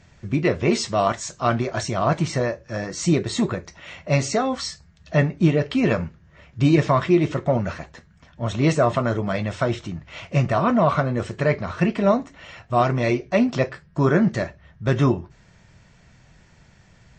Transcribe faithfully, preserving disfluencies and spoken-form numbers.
gebiede weswaarts aan die Asiatiese uh, see besoek het en selfs in Irakirum die evangelie verkondig het. Ons lees daarvan in Romeine vyftien. En daarna gaan hy nou vertrek na Griekeland, waarmee hy eintlik Korinthe bedoel.